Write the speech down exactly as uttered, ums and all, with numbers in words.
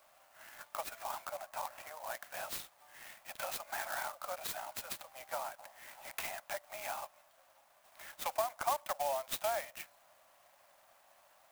Because if I'm going to talk to you like this, it doesn't matter how good a sound system you got. You can't pick me up. So if I'm comfortable on stage,